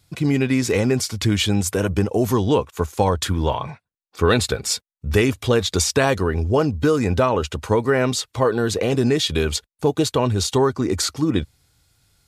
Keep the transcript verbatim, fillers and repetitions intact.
communities, and institutions that have been overlooked for far too long. For instance, they've pledged a staggering one billion dollars to programs, partners, and initiatives focused on historically excluded